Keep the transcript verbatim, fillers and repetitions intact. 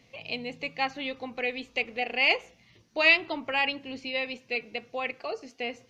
En este caso yo compré bistec de res. Pueden comprar inclusive bistec de puerco si ustedes